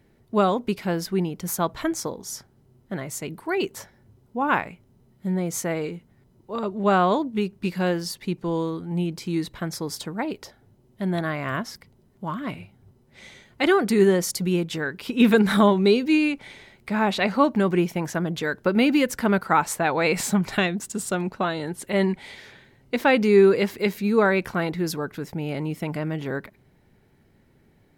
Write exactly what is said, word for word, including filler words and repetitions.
Well, because we need to sell pencils. And I say, great. Why? And they say, well, be- because people need to use pencils to write. And then I ask, why? I don't do this to be a jerk, even though maybe, gosh, I hope nobody thinks I'm a jerk, but maybe it's come across that way sometimes to some clients. And if I do, if, if you are a client who's worked with me and you think I'm a jerk,